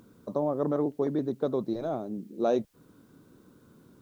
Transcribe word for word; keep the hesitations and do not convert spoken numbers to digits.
बताऊँ, अगर मेरे को कोई भी दिक्कत होती है ना, लाइक